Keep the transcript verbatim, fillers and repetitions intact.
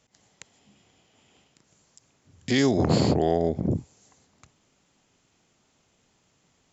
и ушел